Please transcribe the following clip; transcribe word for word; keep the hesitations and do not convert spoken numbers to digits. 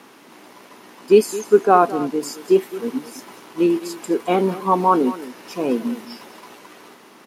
Disregarding this difference leads to enharmonic change.